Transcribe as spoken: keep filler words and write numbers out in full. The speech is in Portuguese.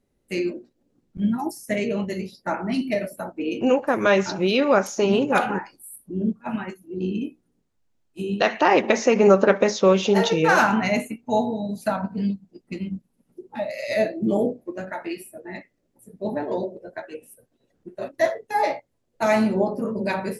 Eu não sei onde ele está, nem quero saber, Nunca mais sabe? viu assim? Nunca mais, nunca mais vi. Deve E estar aí perseguindo outra pessoa hoje em deve dia. estar, né? Esse povo, sabe, que, não- que não- é louco da cabeça, né? Esse povo é louco da cabeça. Então, deve estar em outro lugar